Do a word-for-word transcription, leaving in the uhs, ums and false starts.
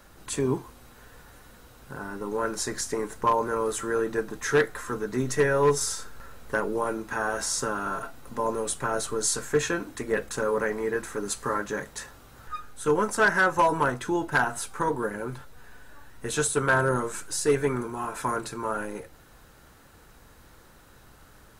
two. Uh, the one sixteenth ball nose really did the trick for the details. That one pass, uh, ball nose pass was sufficient to get uh, what I needed for this project. So once I have all my tool paths programmed, it's just a matter of saving them off onto my